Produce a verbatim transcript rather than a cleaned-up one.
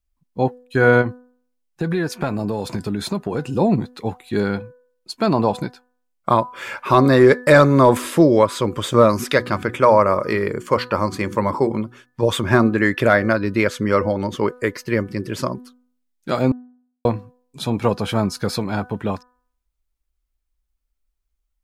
Och eh, det blir ett spännande avsnitt att lyssna på. Ett långt och eh, spännande avsnitt. Ja, han är ju en av få som på svenska kan förklara i förstahandsinformation vad som händer i Ukraina. Det är det som gör honom så extremt intressant. Ja, en som pratar svenska som är på plats.